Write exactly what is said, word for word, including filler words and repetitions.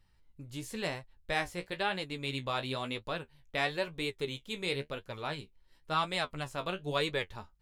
जिसलै पैसे कढाने दी मेरी बारी औने पर टैल्लर बेतरीकी मेरे पर करलाई तां में अपना सबर गोआई बैठा।